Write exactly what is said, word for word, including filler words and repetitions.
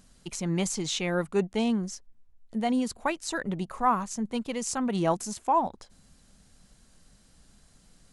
makes him miss his share of good things. Then he is quite certain to be cross and think it is somebody else's fault.